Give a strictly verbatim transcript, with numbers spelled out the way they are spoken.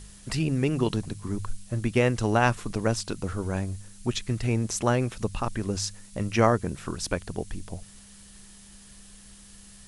Teen mingled in the group and began to laugh with the rest of the harangue, which contained slang for the populace and jargon for respectable people.